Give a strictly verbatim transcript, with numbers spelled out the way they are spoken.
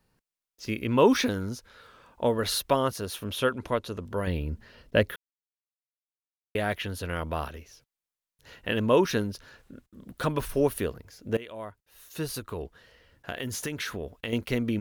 See, emotions are responses from certain parts of the brain that create reactions in our bodies. And emotions come before feelings. They are physical, uh, instinctual, and can be